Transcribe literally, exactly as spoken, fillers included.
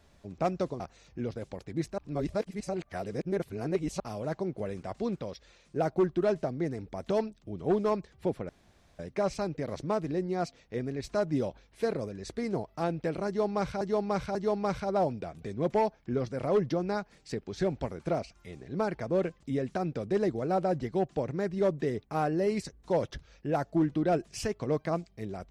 Un tanto con los deportivistas Noizak y Fisalca de Detner Flaneguis ahora con cuarenta puntos. La Cultural también empató uno uno, fue fuera de casa en tierras madrileñas en el estadio Cerro del Espino ante el Rayo Majayo Majayo Majadahonda. De nuevo, los de Raúl Llona se pusieron por detrás en el marcador y el tanto de la igualada llegó por medio de Aleix Koch. La Cultural se coloca en la